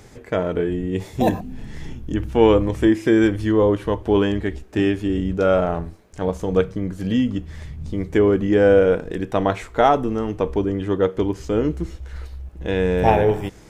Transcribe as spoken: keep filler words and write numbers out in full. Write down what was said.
Cara, e, e pô, não sei se você viu a última polêmica que teve aí da relação da Kings League, que em teoria ele tá machucado, né? Não tá podendo jogar pelo Santos. É, Cara, eu vi.